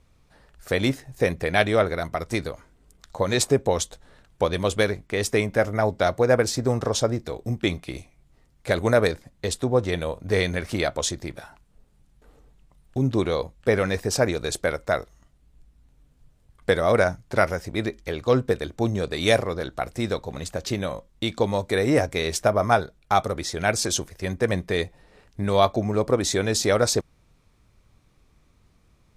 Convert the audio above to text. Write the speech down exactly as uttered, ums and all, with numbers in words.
Feliz centenario al gran partido. Con este post podemos ver que este internauta puede haber sido un rosadito, un pinky, que alguna vez estuvo lleno de energía positiva. Un duro pero necesario despertar. Pero ahora, tras recibir el golpe del puño de hierro del Partido Comunista Chino y como creía que estaba mal aprovisionarse suficientemente, no acumuló provisiones y ahora se